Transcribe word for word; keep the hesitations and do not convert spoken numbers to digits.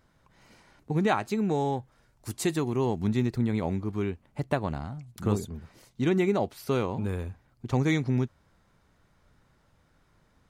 뭐 근데 아직 뭐 구체적으로 문재인 대통령이 언급을 했다거나 그렇습니다. 뭐 이런 얘기는 없어요. 네. 정세균 국무